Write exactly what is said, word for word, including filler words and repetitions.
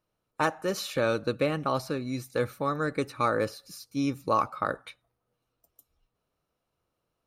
At this show, the band also used their former guitarist Steve Lockhart.